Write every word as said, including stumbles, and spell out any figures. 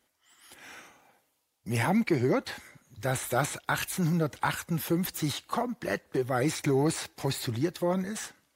Wir haben gehört, dass das achtzehnhundertachtundfünfzig komplett beweislos postuliert worden ist.